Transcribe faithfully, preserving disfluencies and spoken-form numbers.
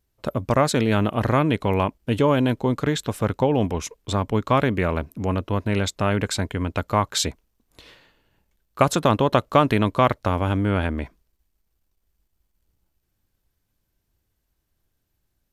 Brasilian rannikolla jo ennen kuin Christopher Columbus saapui Karibialle vuonna tuhatneljäsataayhdeksänkymmentäkaksi. Katsotaan tuota Cantinon karttaa vähän myöhemmin.